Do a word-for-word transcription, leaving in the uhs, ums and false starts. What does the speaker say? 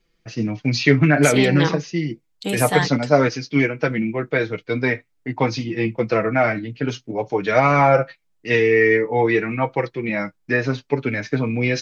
Así no funciona, la vida Sí, no es no, así. Esas exacto. personas a veces tuvieron también un golpe de suerte donde consi- encontraron a alguien que los pudo apoyar, eh, o vieron una oportunidad, de esas oportunidades que son muy